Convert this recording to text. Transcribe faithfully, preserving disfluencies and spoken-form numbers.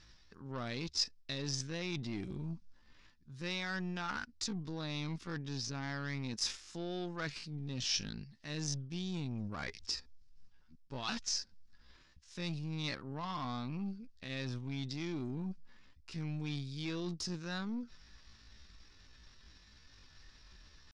right as they do, they are not to blame for desiring its full recognition as being right. But thinking it wrong, as we do, can we yield to them?